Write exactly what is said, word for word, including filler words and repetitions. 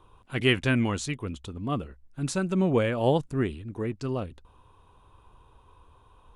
I gave ten more sequins to the mother, and sent them away all three in great delight.